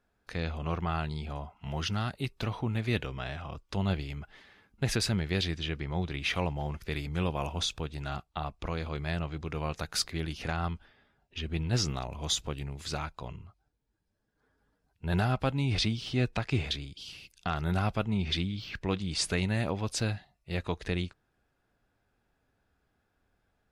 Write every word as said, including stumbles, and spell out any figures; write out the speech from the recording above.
nějakého normálního, možná i trochu nevědomého, to nevím. Nechce se mi věřit, že by moudrý Šalomoun, který miloval Hospodina a pro jeho jméno vybudoval tak skvělý chrám, že by neznal Hospodinův zákon. Nenápadný hřích je taky hřích a nenápadný hřích plodí stejné ovoce jako který